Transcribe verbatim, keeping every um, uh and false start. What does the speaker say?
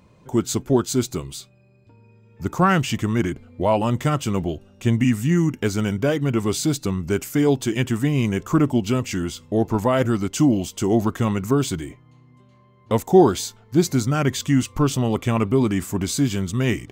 Quit support systems. The crime she committed, while unconscionable, can be viewed as an indictment of a system that failed to intervene at critical junctures or provide her the tools to overcome adversity. Of course, this does not excuse personal accountability for decisions made.